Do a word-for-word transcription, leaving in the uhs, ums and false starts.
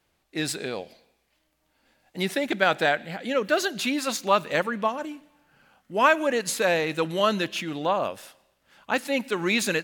is ill. And you think about that, you know, doesn't Jesus love everybody? Why would it say the one that you love? I think the reason it